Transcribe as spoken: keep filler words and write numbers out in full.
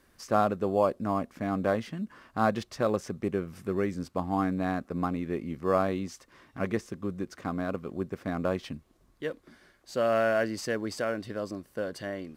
started the White Knight Foundation. Uh, just tell us a bit of the reasons behind that, the money that you've raised, and I guess the good that's come out of it with the foundation. Yep. So as you said, we started in two thousand thirteen.